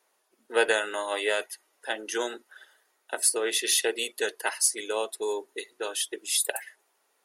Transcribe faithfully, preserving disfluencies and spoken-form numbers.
و در نهایت پنجم، افزایش شدید در تحصیلات و بهداشت بیشتر.